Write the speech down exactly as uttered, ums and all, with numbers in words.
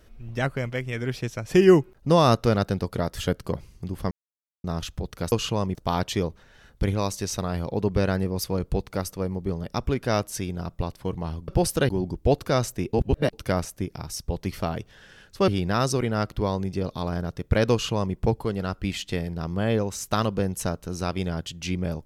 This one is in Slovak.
Ďakujem pekne, držte sa. See you! No a to je na tentokrát všetko. Dúfam, že náš podcast došlo a mi páčil. Prihláste sa na jeho odoberanie vo svojej podcastovej mobilnej aplikácii na platformách Postreh, Google Podcasty, Apple Podcasty a Spotify. Svoje názory na aktuálny diel, ale aj na tie predošlé mi pokojne napíšte na mail stanobencat zavináč gmail